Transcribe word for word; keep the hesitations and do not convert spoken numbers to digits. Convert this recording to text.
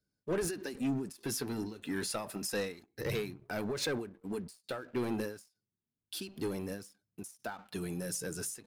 what is it that you would specifically look at yourself and say, hey, I wish I would, would start doing this, keep doing this, and stop doing this as a